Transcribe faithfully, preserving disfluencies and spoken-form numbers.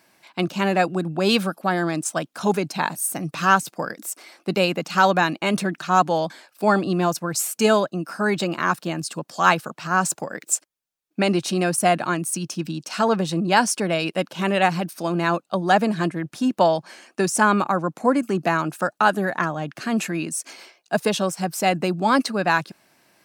And Canada would waive requirements like COVID tests and passports. The day the Taliban entered Kabul, forum emails were still encouraging Afghans to apply for passports. Mendicino said on C T V television yesterday that Canada had flown out eleven hundred people, though some are reportedly bound for other allied countries. Officials have said they want to evacuate